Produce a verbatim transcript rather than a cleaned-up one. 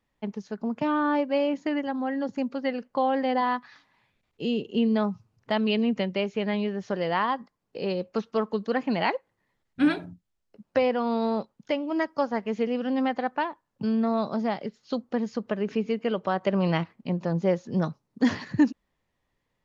Entonces fue como que, ay, ve ese del amor en los tiempos del cólera. Y, y no, también intenté Cien años de soledad, eh, pues por cultura general, Ujú. pero tengo una cosa, que si el libro no me atrapa, no, o sea, es súper, súper difícil que lo pueda terminar. Entonces, no.